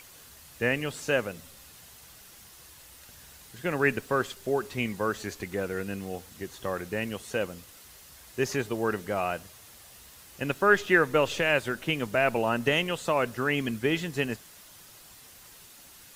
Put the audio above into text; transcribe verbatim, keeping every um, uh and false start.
Daniel seven. We're just going to read the first fourteen verses together, and then we'll get started. Daniel seven. This is the word of God. In the first year of Belshazzar, king of Babylon, Daniel saw a dream and visions in his